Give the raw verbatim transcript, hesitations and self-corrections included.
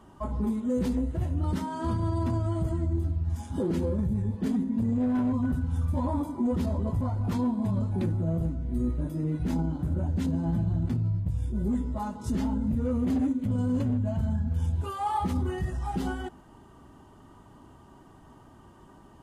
Quỳ lên thế mai Huệ tình yêu Phó của cậu là bạn có Từ đời người ta nên mà ra cha Quý bác cha nhớ mình lớn đàn